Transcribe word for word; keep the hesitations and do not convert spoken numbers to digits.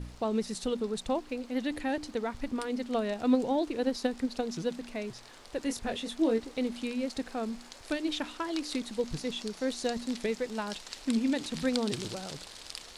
While Missus Tulliver was talking, it had occurred to the rapid-minded lawyer, among all the other circumstances of the case, that this purchase would, in a few years to come, furnish a highly suitable position for a certain favourite lad whom he meant to bring on in the world.